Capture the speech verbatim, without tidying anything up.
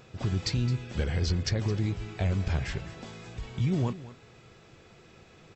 with a team that has integrity and passion. You want